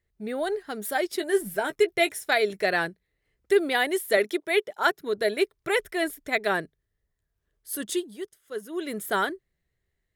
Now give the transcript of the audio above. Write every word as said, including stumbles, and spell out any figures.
میون ہمساے چھنہٕ زانٛہہ تہ ٹیکس فایل کران تہٕ میٛانہ سڑکہ پیٹھ اتھ متعلق پریتھ کٲنسہ تھیکان۔ سہ چھ یُتھ فضوٗل انسان۔